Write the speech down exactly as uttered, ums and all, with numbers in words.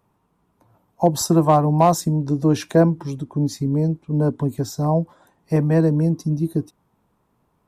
Observar o máximo de dois campos de conhecimento na aplicação é meramente indicativo.